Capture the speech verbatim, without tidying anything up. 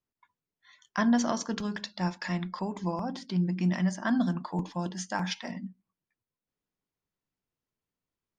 Anders ausgedrückt darf kein Codewort den Beginn eines anderen Codewortes darstellen.